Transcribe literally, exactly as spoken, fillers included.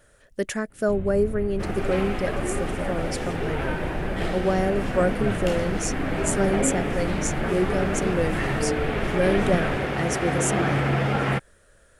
The track fell wavering into the green depths of the forest behind them. A wail of broken ferns, slain saplings, blue gums and moonbeams moaned down as with a sigh.